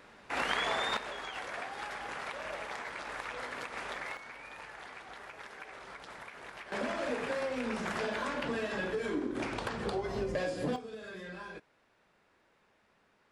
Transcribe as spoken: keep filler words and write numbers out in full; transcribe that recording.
And one of the things that I plan to do as president